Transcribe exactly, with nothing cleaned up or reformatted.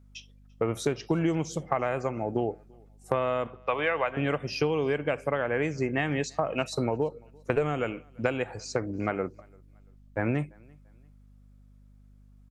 ما بيفصلش كل يوم الصبح على هذا الموضوع، فبالطبيعي وبعدين يروح الشغل ويرجع يتفرج على ريلز، ينام يصحى نفس الموضوع، فده ملل، ده اللي يحسسك بالملل، فاهمني؟